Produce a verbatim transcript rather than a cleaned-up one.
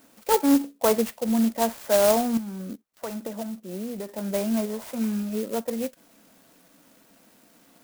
que alguma coisa de comunicação foi interrompida também, mas assim, eu acredito